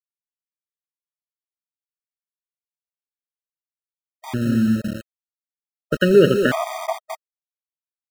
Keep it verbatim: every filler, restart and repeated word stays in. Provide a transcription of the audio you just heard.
पतंग भी हो सकता है।